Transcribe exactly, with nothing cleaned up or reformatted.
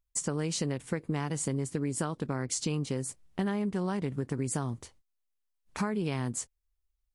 Installation at Frick Madison is the result of our exchanges, and I am delighted with the result. Party ads.